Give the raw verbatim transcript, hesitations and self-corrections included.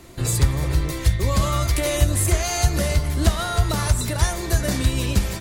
Oh, que enciende lo más grande de mí.